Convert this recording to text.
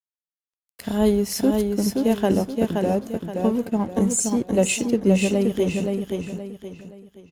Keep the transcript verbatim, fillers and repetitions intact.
Kara Youssouf conquiert alors Bagdad, provoquant ainsi la chute des Jalayirides.